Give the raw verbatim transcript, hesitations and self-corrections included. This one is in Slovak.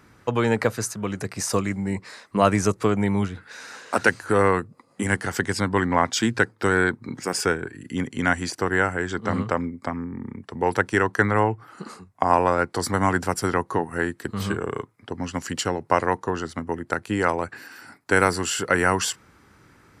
Lebo iné kafe ste boli takí solidní, mladí, zodpovední muži. A tak uh, iné kafe, keď sme boli mladší, tak to je zase in, iná história, hej, že tam, uh-huh. tam, tam to bol taký rock'n'roll, ale to sme mali dvadsať rokov, hej, keď uh-huh. to možno fičalo pár rokov, že sme boli takí, ale teraz už, a ja už